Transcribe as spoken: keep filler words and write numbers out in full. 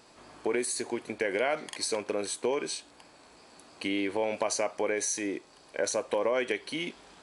por esse circuito integrado, que são transistores, que vão passar por esse, essa toroide aqui,